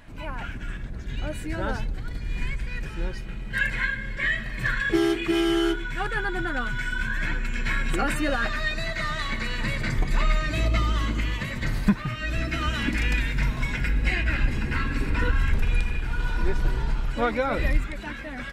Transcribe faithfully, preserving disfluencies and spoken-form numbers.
Ja, Osceola. Yes. No, no, no, no, no, no. It's Osceola. Where go? He's right back there.